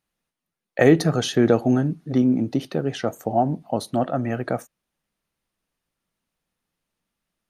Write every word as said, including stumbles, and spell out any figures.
Ältere Schilderungen liegen in dichterischer Form aus Nordamerika vor.